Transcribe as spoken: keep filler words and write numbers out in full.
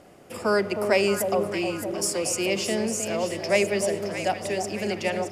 heard the cries of these associations, all the drivers and conductors, even the general